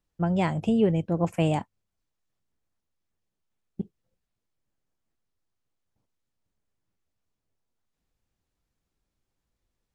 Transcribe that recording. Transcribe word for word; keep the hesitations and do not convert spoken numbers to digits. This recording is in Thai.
บางอย่างที่อยู่ในตัวกาแฟอ่ะ